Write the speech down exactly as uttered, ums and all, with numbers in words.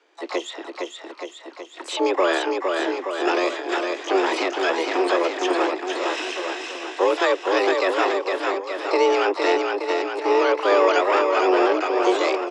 느껴주세요. 느껴주세요. 느껴주세요. 느껴주세요. 힘이 보여요. 힘이 보여요. 나를 나를 좀 많이 좀 많이 형적으로 좀 많이 보호사의 부모님께서 피디님한테 선물을 구해오라고 하는 디제이